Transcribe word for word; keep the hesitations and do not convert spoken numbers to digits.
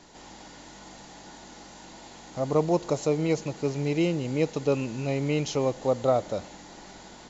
Обработка совместных измерений методом наименьшего квадрата.